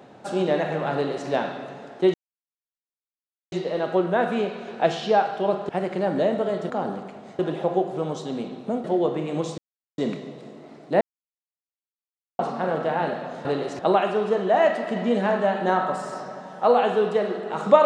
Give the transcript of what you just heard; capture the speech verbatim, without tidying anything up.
فينا نحن أهل الإسلام تجد أن أقول ما في أشياء ترتب، هذا كلام لا ينبغي أن تقال لك. بالحقوق في المسلمين من هو به مسلم لا سبحانه وتعالى. الله عز وجل لا يترك الدين هذا ناقص. الله عز وجل أخبر